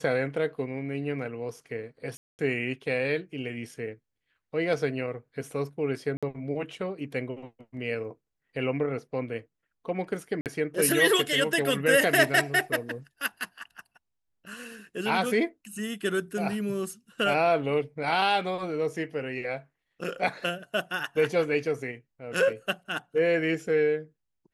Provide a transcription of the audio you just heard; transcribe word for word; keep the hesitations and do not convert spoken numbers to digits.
se adentra con un niño en el bosque. Este se dirige a él y le dice, Oiga, señor, está oscureciendo mucho y tengo miedo. El hombre responde, ¿cómo crees que me siento yo que, que tengo yo te que conté. volver caminando solo? Ah, ¿sí? Sí, que no entendimos. Ah, no, ah, no, no, sí, pero ya. De hecho, de hecho, sí. Okay. Eh, dice...